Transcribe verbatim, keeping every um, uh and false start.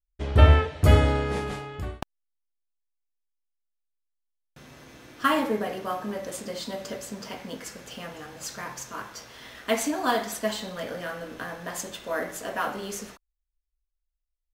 Hi everybody, welcome to this edition of Tips and Techniques with Tammy on the Scrap Spot. I've seen a lot of discussion lately on the um, message boards about the use of